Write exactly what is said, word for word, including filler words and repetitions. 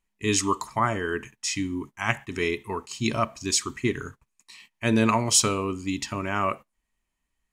is required to activate or key up this repeater. And then also the tone out